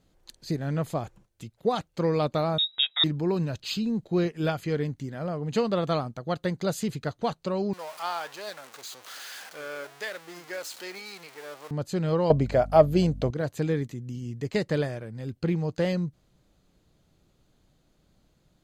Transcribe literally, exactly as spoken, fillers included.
Sì, ne hanno fatti quattro l'Atalanta, il Bologna, cinque la Fiorentina. Allora cominciamo dall'Atalanta, quarta in classifica, quattro a uno a Genoa in questo eh, derby di Gasperini, che la formazione aerobica ha vinto grazie alle reti di De Ketelaere nel primo tempo.